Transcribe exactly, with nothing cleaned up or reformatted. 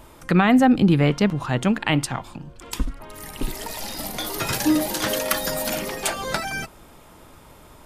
Gemeinsam in die Welt der Buchhaltung eintauchen.